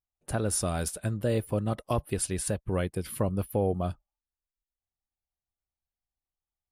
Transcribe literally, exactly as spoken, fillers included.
italicized and therefore not obviously separated from the former.